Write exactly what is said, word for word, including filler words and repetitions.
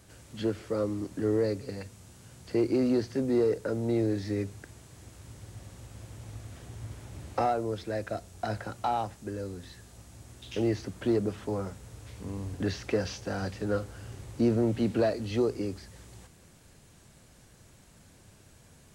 drift from the reggae. It used to be a, a music almost like a like an half blues. And used to play before mm. the ska start, you know. Even people like Joe Hicks,